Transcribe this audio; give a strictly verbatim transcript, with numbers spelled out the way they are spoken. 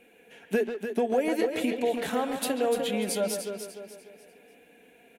The, the way that people come to know Jesus